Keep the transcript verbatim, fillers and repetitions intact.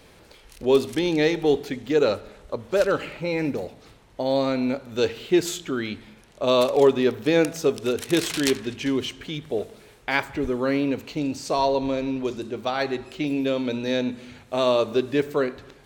was being able to get a, a better handle on the history uh, or the events of the history of the Jewish people after the reign of King Solomon with the divided kingdom, and then uh, the different